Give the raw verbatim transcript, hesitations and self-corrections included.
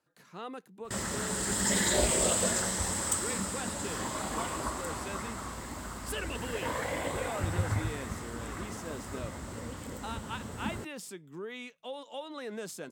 Comic book film. Great question, Martin Scorsese. Cinema Bleed. He already knows the answer, right? He says no. Uh, I, I disagree, o- only in this sense.